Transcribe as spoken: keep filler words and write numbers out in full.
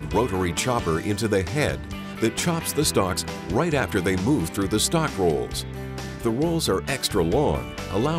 rotary chopper into the head that chops the stalks right after they move through the stalk rolls. The rolls are extra long, allowing